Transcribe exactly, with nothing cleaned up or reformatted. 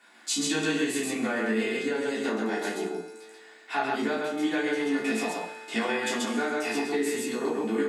진저져 있는가에 대해 이야기했다고 밝히고 하나님과 긴밀하게 협력해서 대화의 전개가 계속될 수 있도록 노력